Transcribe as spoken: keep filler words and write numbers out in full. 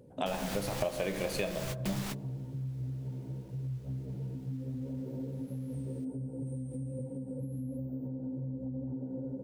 a las empresas para seguir creciendo, ¿no?